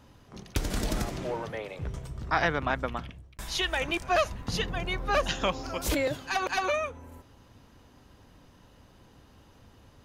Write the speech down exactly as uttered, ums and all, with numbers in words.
Four remaining. Ah, Evan, Evan, ma. Shit my nipples! Shit my nipples! Ow, ow.